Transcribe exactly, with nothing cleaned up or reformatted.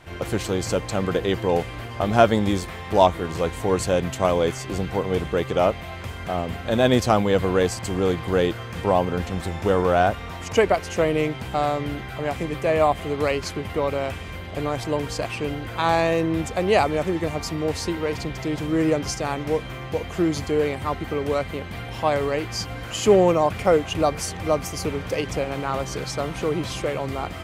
officially September to April, um, having these blockers like Force Head and Tri-Lates is an important way to break it up. Um, and anytime we have a race, it's a really great barometer in terms of where we're at. Straight back to training. Um, I mean, I think the day after the race, we've got a, a nice long session, and and yeah, I mean, I think we're going to have some more seat racing to do to really understand what what crews are doing and how people are working at higher rates. Sean, our coach, loves loves the sort of data and analysis, so I'm sure he's straight on that.